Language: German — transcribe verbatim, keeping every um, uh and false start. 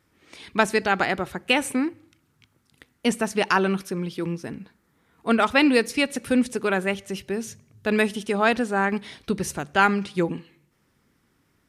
Was wir dabei aber vergessen, ist, dass wir alle noch ziemlich jung sind. Und auch wenn du jetzt vierzig, fünfzig oder sechzig bist, dann möchte ich dir heute sagen, du bist verdammt jung.